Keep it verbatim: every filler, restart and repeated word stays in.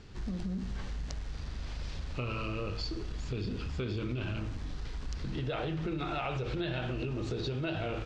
سجلناها الإذاعة، يمكن عزفناها من غير ما سجلناها